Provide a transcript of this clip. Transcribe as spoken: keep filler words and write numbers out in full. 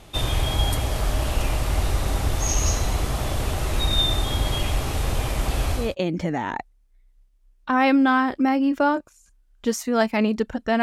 Get into that. I am not Maggie Fox. Just feel like I need to put that